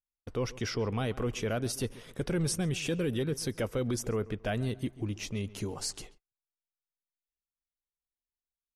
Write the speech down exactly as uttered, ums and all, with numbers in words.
картошки, шаурма и прочие радости, которыми с нами щедро делятся кафе быстрого питания и уличные киоски.